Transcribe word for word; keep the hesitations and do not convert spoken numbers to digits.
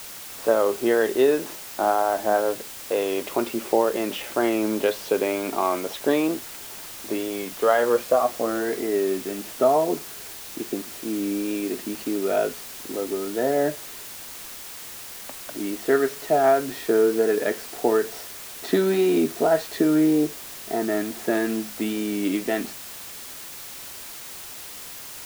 So here it is. Uh, I have a twenty-four inch frame just sitting on the screen. The driver software is installed. You can see the P Q Labs logo there. The service tab shows that it exports two E, flash two E, and then sends the event